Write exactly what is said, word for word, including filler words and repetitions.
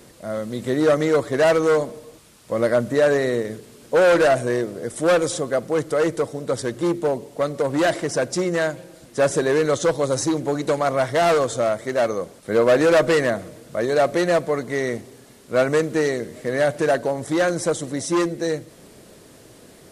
a mi querido amigo Gerardo por la cantidad de horas de esfuerzo que ha puesto a esto junto a su equipo, cuántos viajes a China, ya se le ven los ojos así un poquito más rasgados a Gerardo, pero valió la pena, valió la pena porque realmente generaste la confianza suficiente